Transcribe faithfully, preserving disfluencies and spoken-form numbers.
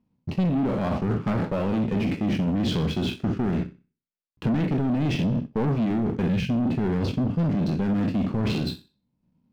continue to offer high-quality educational resources for free. To make a donation or view additional materials from hundreds of M I T courses,